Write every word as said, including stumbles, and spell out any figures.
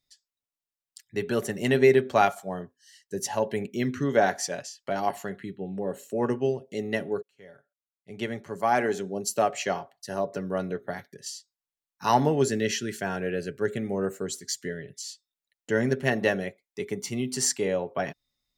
They built an innovative platform that's helping improve access by offering people more affordable in-network care and giving providers a one-stop shop to help them run their practice. Alma was initially founded as a brick-and-mortar first experience. During the pandemic, they continued to scale by